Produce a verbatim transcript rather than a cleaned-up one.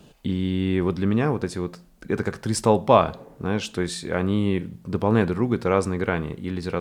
И вот для меня вот эти вот, это как три столпа, знаешь, то есть они дополняют друг друга, это разные грани. И литература,